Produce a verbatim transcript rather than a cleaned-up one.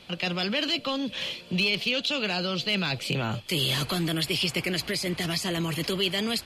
Valverde con dieciocho grados de máxima. Tía, cuando nos dijiste que nos presentabas al amor de tu vida, no es